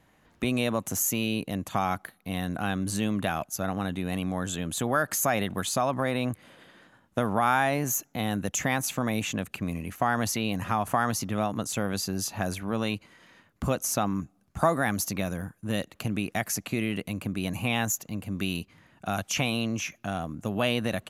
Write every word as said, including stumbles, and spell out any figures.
being able to see and talk, and I'm zoomed out, so I don't want to do any more Zoom. So we're excited. We're celebrating the rise and the transformation of community pharmacy and how Pharmacy Development Services has really put some programs together that can be executed and can be enhanced and can be uh, change um, the way that a